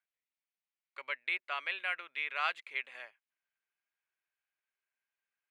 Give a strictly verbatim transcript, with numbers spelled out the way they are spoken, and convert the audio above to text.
ਕਬੱਡੀ ਤਾਮਿਲਨਾਡੂ ਦੀ ਰਾਜ ਖੇਡ ਹੈ।